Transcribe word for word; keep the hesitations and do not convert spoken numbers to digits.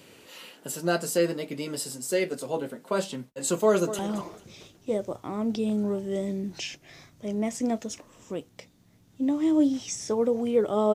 This is not to say that Nicodemus isn't saved. That's a whole different question. And so far as the... Well, yeah, but I'm getting revenge by messing up this freak. You know how he's sort of weird? Oh,